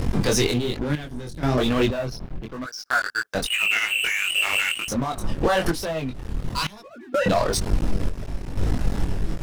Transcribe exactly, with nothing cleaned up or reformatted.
Because he, he, right after this Kylo, you know what he does? He promotes Kylo. That's a month. Right after saying, I have a million dollars.